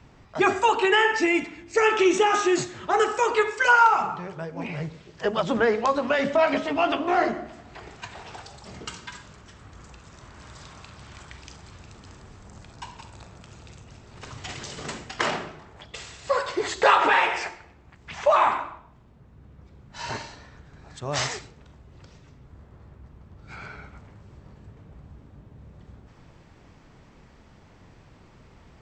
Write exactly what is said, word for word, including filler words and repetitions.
You fucking emptied Frankie's ashes on the fucking floor! Do it, mate, wasn't me. It wasn't me, it wasn't me, Fergus, it wasn't me! Fucking stop it! Fuck! That's all right.